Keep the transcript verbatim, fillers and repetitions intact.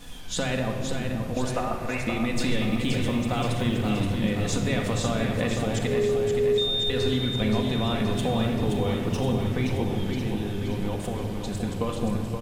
så er det så er det All-Star. Det er med til at indikere for nogle starterspil, så derfor så er det forskel. Det jeg så lige vil bringe op, det var, at jeg tror ind på, på tråden på Facebook, hvor vi opfordrer til at stille spørgsmål.